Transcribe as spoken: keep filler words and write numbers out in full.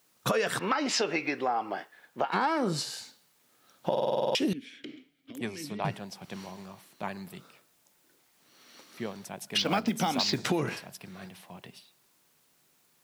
koyach meiser higidlame. Was? Oh. Jesus, du leite uns heute Morgen auf deinem Weg. Für uns als Gemeinde zusammen, für uns als Gemeinde vor dich.